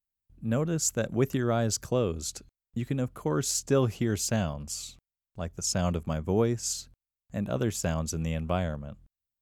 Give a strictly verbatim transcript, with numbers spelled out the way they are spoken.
Notice that with your eyes closed, you can of course still hear sounds, like the sound of my voice and other sounds in the environment.